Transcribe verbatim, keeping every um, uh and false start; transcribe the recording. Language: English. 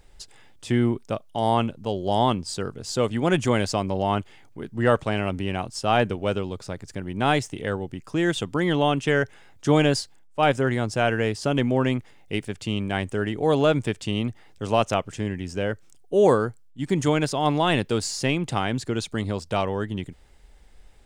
to the On the Lawn service. So if you want to join us on the lawn, we are planning on being outside. The weather looks like it's going to be nice. The air will be clear. So bring your lawn chair. Join us five thirty on Saturday, Sunday morning, eight fifteen, nine thirty, or eleven fifteen. There's lots of opportunities there. Or you can join us online at those same times. Go to spring hills dot org and you can